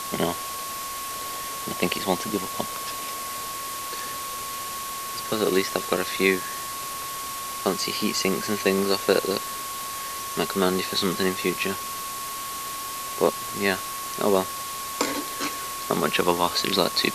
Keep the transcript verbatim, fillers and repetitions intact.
You know, I think he's one to give up on. I suppose at least I've got a few fancy heat sinks and things off it that might come handy for something in future. But yeah, oh well. Not much of a loss, it was like two